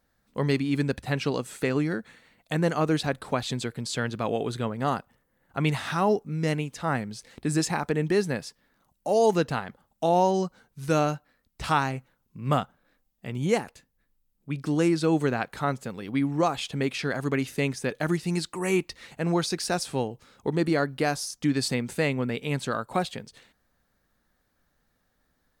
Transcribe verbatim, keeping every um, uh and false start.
or maybe even the potential of failure, and then others had questions or concerns about what was going on. I mean, how many times does this happen in business? All the time. All the time. And yet, we glaze over that constantly. We rush to make sure everybody thinks that everything is great and we're successful. Or maybe our guests do the same thing when they answer our questions.